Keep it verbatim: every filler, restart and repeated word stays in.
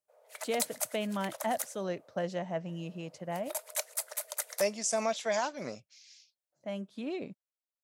Jeff, it's been my absolute pleasure having you here today. Thank you so much for having me. Thank you.